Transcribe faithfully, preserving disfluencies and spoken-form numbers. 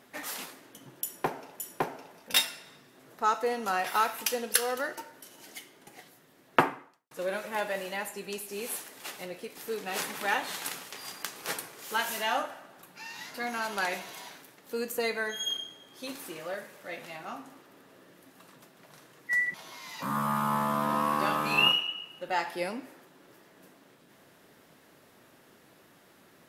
Pop in my oxygen absorber so we don't have any nasty beasties, and to keep the food nice and fresh. Flatten it out. Turn on my Food Saver heat sealer right now. Don't need the vacuum.